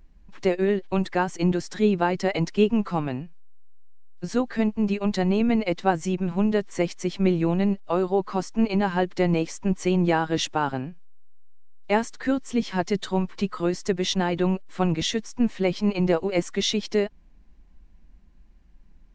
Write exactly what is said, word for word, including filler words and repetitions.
der Öl- und Gasindustrie weiter entgegenkommen. So könnten die Unternehmen etwa siebenhundertsechzig Millionen Euro Kosten innerhalb der nächsten zehn Jahre sparen. Erst kürzlich hatte Trump die größte Beschneidung von geschützten Flächen in der U S-Geschichte